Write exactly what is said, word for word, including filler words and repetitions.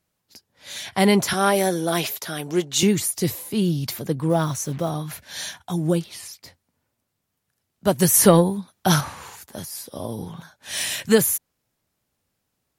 An entire lifetime reduced to feed for the grass above, a waste. But the soul, oh, the soul, the